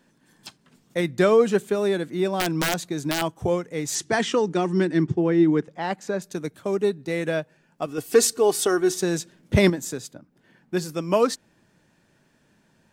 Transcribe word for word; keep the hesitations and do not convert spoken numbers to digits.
A Doge affiliate of Elon Musk is now, quote, a special government employee with access to the coded data of the Fiscal Services payment system. This is the most